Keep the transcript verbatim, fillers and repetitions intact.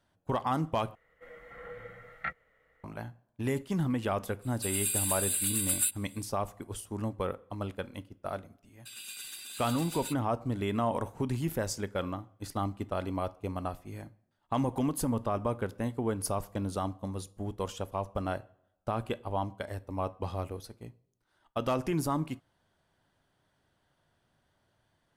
कुरान पाक मामला है, लेकिन हमें याद रखना चाहिए कि हमारे दीन ने हमें इंसाफ के उसूलों पर अमल करने की तालीम दी है। कानून को अपने हाथ में लेना और ख़ुद ही फैसले करना इस्लाम की तालीमात के मनाफी है। हम हुकूमत से मुतालबा करते हैं कि वह इंसाफ के निज़ाम को मजबूत और शफाफ बनाए ताकि अवाम का एतमाद बहाल हो सके। अदालती निज़ाम की